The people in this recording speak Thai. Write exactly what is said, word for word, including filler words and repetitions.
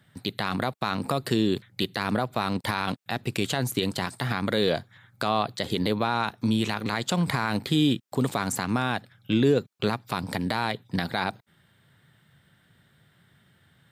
ติดตามรับฟังก็คือติดตามรับฟังทางแอปพลิเคชันเสียงจากทหารเรือก็จะเห็นได้ว่ามีหลากหลายช่องทางที่คุณผู้ฟังสามารถเลือกรับฟังกันได้นะครับ